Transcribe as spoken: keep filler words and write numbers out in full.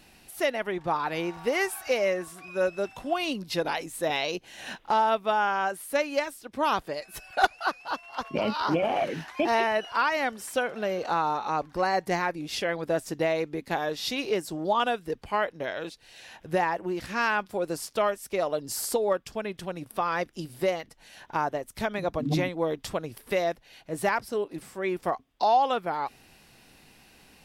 Listen, everybody, this is the, the queen, should I say, of uh, Say Yes to Profits. Yes, yes. And I am certainly uh, uh, glad to have you sharing with us today, because she is one of the partners that we have for the Start, Scale, and Soar twenty twenty-five event uh, that's coming up on January twenty-fifth. It's absolutely free for all of our